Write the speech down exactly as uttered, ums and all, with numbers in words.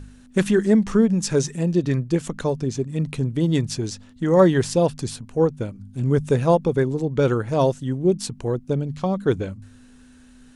If your imprudence has ended in difficulties and inconveniences, you are yourself to support them, and with the help of a little better health you would support them and conquer them.